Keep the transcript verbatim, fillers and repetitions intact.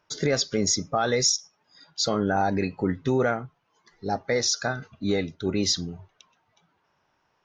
Las industrias principales son la agricultura, la pesca y el turismo.